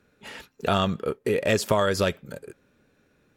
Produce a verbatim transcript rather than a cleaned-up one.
Um, as far as like